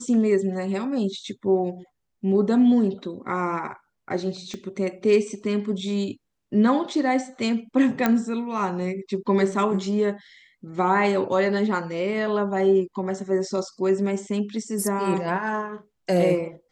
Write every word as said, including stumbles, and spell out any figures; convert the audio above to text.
assim mesmo, né? Realmente, tipo, muda muito a, a gente, tipo, ter, ter esse tempo de não tirar esse tempo pra ficar no celular, né? Tipo, começar o dia, vai, olha na janela, vai, começa a fazer suas coisas, mas sem precisar. Respirar. É.